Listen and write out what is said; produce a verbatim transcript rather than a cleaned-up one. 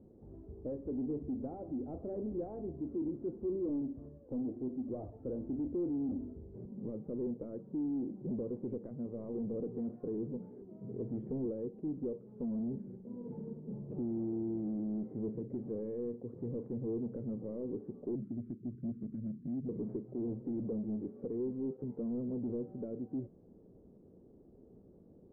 Essa diversidade atrai milhares de turistas por Lyon, como o Potiguar Franco e Vitorino. Vale salientar que, embora seja carnaval, embora tenha frevo, existe um leque de opções que, se você quiser curtir rock and roll no carnaval, você curte, você curte música alternativa, você curte bandinha de frevo, então é uma diversidade de